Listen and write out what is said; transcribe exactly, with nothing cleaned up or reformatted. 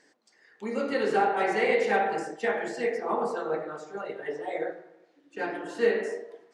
We looked at Isaiah chapter, chapter six. I almost sounded like an Australian. Isaiah chapter six.